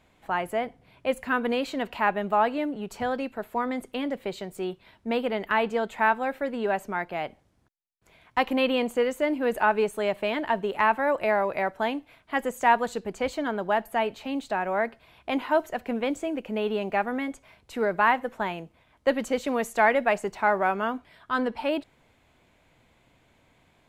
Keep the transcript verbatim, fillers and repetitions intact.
Flyzit. Its combination of cabin volume, utility, performance, and efficiency make it an ideal traveler for the U S market. A Canadian citizen who is obviously a fan of the Avro Arrow airplane has established a petition on the website change dot org in hopes of convincing the Canadian government to revive the plane. The petition was started by Sitar Romo on the page